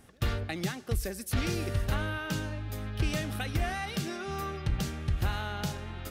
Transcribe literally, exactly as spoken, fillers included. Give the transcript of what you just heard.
And Yankel says it's me. I, ki em chayenu.